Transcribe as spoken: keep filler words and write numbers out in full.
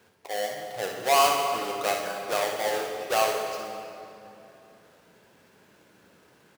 銅鑼灣附近有無休止